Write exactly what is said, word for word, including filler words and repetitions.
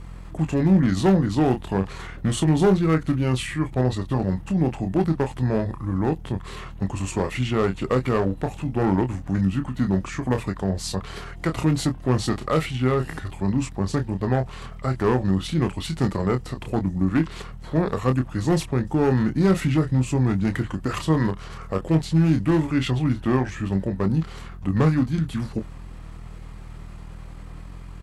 Écoutons-nous les uns les autres. Nous sommes en direct bien sûr pendant cette heure dans tout notre beau département, le Lot. Donc que ce soit à Figeac, à Cahors ou partout dans le Lot, vous pouvez nous écouter donc sur la fréquence quatre-vingt-dix-sept point sept à Figeac, quatre-vingt-douze point cinq notamment à Cahors, mais aussi notre site internet w w w point radio présence point com. Et à Figeac, nous sommes bien quelques personnes à continuer d'œuvrer, chers auditeurs. Je suis en compagnie de Marie-Odile qui vous propose